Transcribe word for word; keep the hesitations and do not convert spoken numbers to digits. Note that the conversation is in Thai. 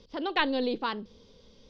ฉันต้องการเงินรีฟัน